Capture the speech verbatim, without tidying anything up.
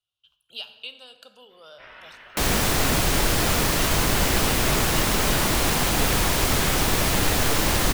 Ja, in de Kabul-rechtbank. Uh,